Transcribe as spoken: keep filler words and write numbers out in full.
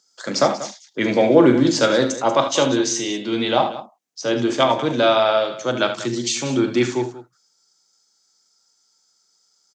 comme ça. Et donc, en gros, le but, ça va être, à partir de ces données-là, ça va être de faire un peu de la, tu vois, de la prédiction de défaut.